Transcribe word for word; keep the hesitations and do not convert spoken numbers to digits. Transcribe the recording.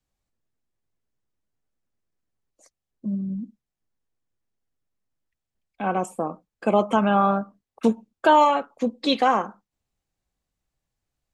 음, 알았어. 그렇다면 국가, 국기가